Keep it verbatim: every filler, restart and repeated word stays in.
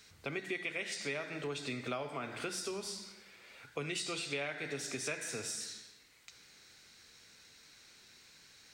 damit wir gerecht werden durch den Glauben an Christus und nicht durch Werke des Gesetzes.